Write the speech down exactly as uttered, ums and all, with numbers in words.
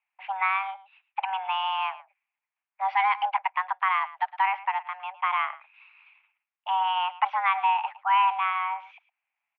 Al final terminé no solo interpretando para doctores, pero también para eh, personal de escuelas,